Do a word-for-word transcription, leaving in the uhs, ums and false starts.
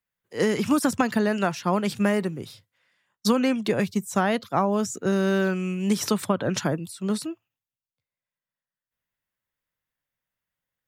äh, ich muss das mal in den Kalender schauen, ich melde mich. So nehmt ihr euch die Zeit raus, äh, nicht sofort entscheiden zu müssen.